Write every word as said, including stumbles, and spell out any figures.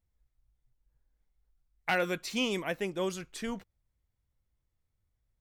out of the team, I think those are two